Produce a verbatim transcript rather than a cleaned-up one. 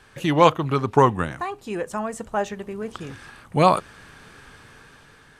Becky, welcome to the program. Thank you. It's always a pleasure to be with you. Well,